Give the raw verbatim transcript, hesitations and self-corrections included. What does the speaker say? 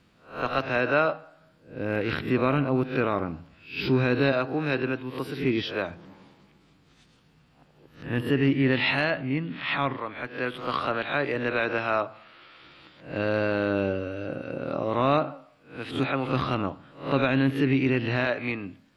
فقط هذا اختبارا أو اضطرارا. شهداءكم هذا مد متصل فيه الإشباع. ننتبه إلى الحاء من حرم حتى تفخم الحاء لأن بعدها راء مفتوحة مفخمة. طبعا ننتبه إلى الهاء من